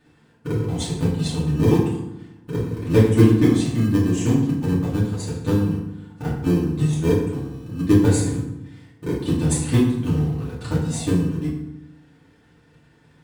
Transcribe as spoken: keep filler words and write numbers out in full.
on ne sait pas qui sont les autres. L'actualité aussi d'une émotion qui pourrait paraître à certains un peu désuète ou dépassée, qui est inscrite dans la tradition de